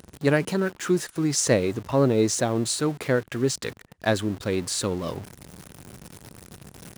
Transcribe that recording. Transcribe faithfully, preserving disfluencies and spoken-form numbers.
yet I cannot truthfully say the Polonaise sounds so characteristic as when played solo.